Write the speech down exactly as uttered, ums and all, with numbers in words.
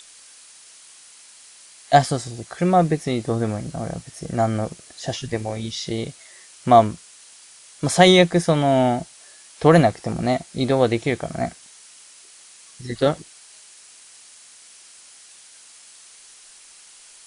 あ、そうそうそう。車は別にどうでもいいな。俺は別に何の車種でもいいし、まあ、まあ、最悪その、取れなくてもね、移動はできるからね。で、と